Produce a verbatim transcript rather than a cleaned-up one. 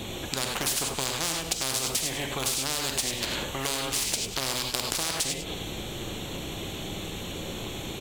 that Christopher Hunt, as a T V personality, launched um, a party